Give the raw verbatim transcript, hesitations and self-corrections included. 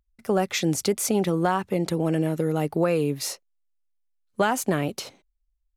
Recollections did seem to lap into one another like waves. Last night,